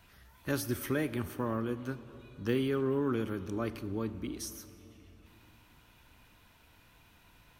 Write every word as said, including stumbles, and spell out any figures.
As the flag unfurled, they roared like a wild beast.